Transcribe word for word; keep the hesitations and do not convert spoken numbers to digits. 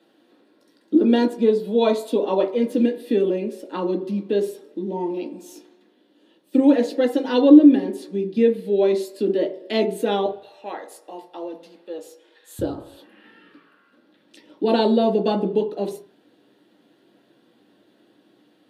Lament gives voice to our intimate feelings, our deepest longings. Through expressing our laments, we give voice to the exiled parts of our deepest self. What I love about the book of